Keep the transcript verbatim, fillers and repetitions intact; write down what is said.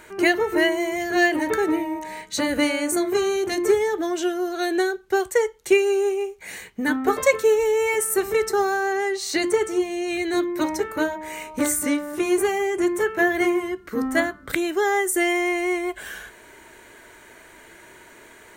Cœur ouvert à l'inconnu, j'avais envie de dire bonjour à n'importe qui, n'importe qui, et ce fut toi, je t'ai dit n'importe quoi, il suffisait de te parler pour t'apprivoiser.